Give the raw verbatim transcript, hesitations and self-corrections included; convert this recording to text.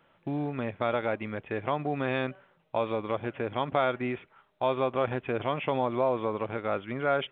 او محور قدیم تهران بومهن، آزادراه تهران پردیس، آزادراه تهران شمال و آزادراه قزوین رشت